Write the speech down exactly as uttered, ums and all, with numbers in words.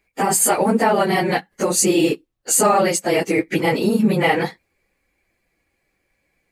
Tässä on tällainen tosi saalistajatyyppinen ihminen,